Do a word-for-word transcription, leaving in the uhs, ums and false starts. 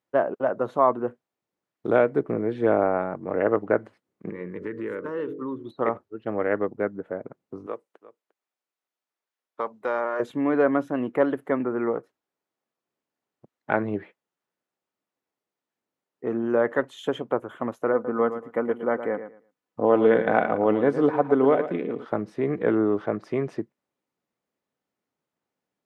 لأ، لأ، ده صعب ده. لأ التكنولوجيا مرعبة بجد، ن NVIDIA تستاهل الفلوس بصراحة. تكنولوجيا مرعبة بجد فعلًا، بالضبط، بالضبط. طب ده اسمه إيه ده مثلًا يكلّف كام ده دلوقتي؟ أنهي ف ال كارت الشاشة بتاعة الخمس آلاف دلوقتي تكلّف لها كام؟ هو اللي ه هو اللي نزل لحد دلوقتي الخمسين الخمسين ست